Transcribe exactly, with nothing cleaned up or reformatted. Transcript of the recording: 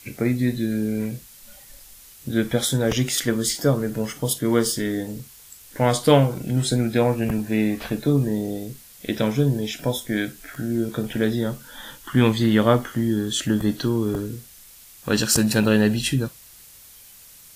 j'ai pas idée de de personnes âgées qui se lèvent aussi tard, mais bon, je pense que ouais, c'est pour l'instant, nous ça nous dérange de nous lever très tôt, mais étant jeune, mais je pense que plus, comme tu l'as dit, hein, plus on vieillira, plus euh, se lever tôt, euh, on va dire que ça deviendra une habitude. Hein.